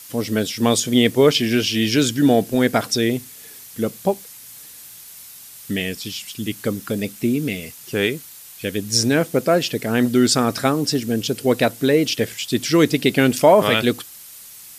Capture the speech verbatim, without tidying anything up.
Bon, je, me, je m'en souviens pas, j'ai juste, j'ai juste vu mon point partir. Puis là, pop! Mais tu sais, je l'ai comme connecté, mais... OK. J'avais dix-neuf peut-être, j'étais quand même deux cent trente, tu sais, je benchais trois quatre plates, j'étais, j'ai toujours été quelqu'un de fort, ouais. Fait que le coup